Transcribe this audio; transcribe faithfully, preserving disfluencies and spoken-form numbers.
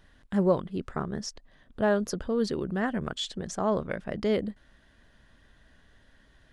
"I won't," he promised, "but I don't suppose it would matter much to Miss Oliver if I did."